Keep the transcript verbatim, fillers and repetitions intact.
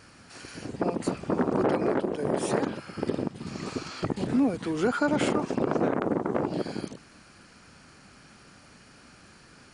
Вот, куда мы туда и все. Вот, ну, это уже хорошо.